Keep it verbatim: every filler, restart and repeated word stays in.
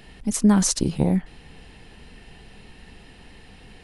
It's nasty here.